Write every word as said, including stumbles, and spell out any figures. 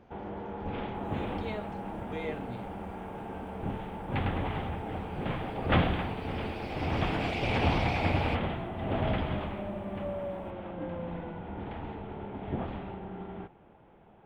Кент Берни.